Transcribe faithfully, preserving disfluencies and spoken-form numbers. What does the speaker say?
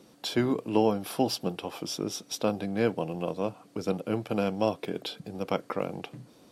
Two law enforcement officers standing near one another with an open air market in the background.